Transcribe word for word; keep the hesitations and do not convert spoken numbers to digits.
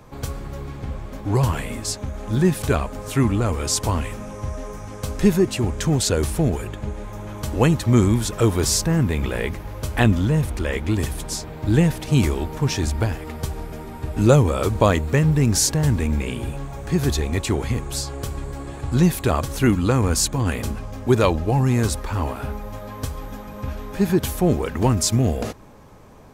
Rise, lift up through lower spine. Pivot your torso forward. Weight moves over standing leg and left leg lifts. Left heel pushes back. Lower by bending standing knee, pivoting at your hips. Lift up through lower spine with a warrior's power. Pivot forward once more.